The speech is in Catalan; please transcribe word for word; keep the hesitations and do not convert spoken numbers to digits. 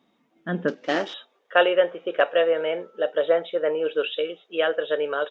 En tot cas, cal identificar prèviament la presència de nius d'ocells i altres animals